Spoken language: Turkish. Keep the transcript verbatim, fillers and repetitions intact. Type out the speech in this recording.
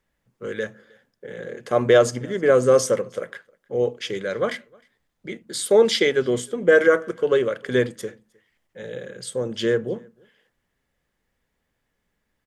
Böyle e, tam beyaz gibi değil, biraz daha sarımtırak. O şeyler var. Bir son şeyde dostum berraklık olayı var. Clarity. E, son C bu.